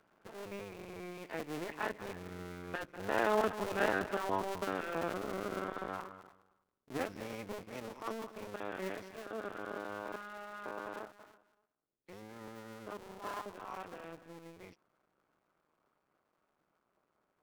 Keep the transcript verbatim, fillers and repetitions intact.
أجنحة مثنى وثلاث ورباع يزيد في الخلق ما يشاء إن الله على كل